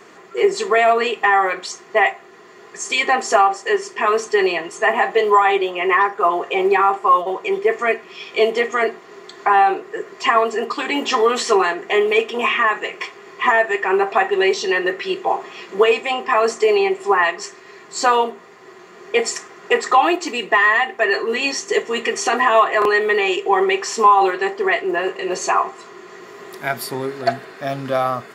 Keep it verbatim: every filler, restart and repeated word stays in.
Israeli Arabs that see themselves as Palestinians that have been rioting in Akko, in Yafo, in different in different um, towns, including Jerusalem, and making havoc, havoc on the population and the people, waving Palestinian flags. So it's it's going to be bad, but at least if we could somehow eliminate or make smaller the threat in the in the south. Absolutely, and. Uh...